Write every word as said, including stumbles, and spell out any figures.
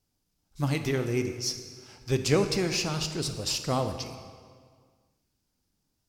My dear ladies, the Jyotir Shastras of astrology